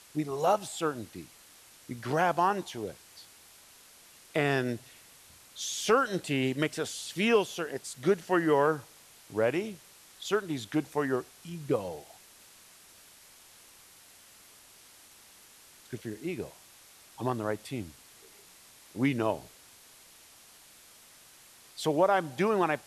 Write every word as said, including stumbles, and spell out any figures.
We love certainty. We grab onto it. And certainty makes us feel certain. It's good for your, ready? Certainty is good for your ego. It's good for your ego. I'm on the right team. We know. So what I'm doing when I